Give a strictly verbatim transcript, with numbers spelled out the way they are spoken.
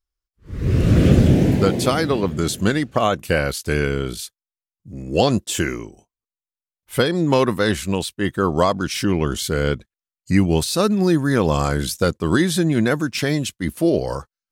The title of this mini podcast is Want To. Famed motivational speaker Robert Schuller said, "You will suddenly realize that the reason you never changed before